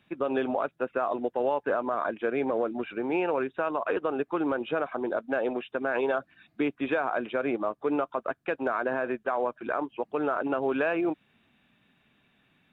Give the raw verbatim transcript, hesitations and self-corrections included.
أيضا للمؤسسة المتواطئة مع الجريمة والمجرمين، ورسالة أيضا لكل من جنح من أبناء مجتمعنا باتجاه الجريمة. كنا قد أكدنا على هذه الدعوة في الأمس وقلنا أنه لا يمكن